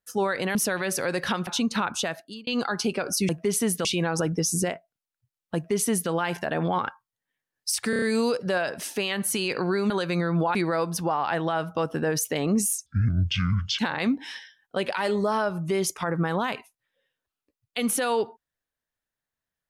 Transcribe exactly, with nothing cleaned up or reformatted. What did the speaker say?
floor in our service or the comforting Top Chef, eating our takeout sushi. Like, this is the, and I was like, this is it. Like, this is the life that I want. Screw the fancy room, living room, walkie robes. While I love both of those things, time, like, I love this part of my life. And so